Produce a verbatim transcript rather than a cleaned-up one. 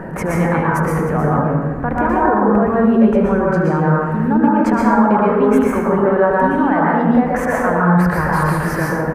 A questo episodio. Partiamo con un po' di etimologia. Il nome diciamo ebraistico, quello latino, è Vitex anus castus.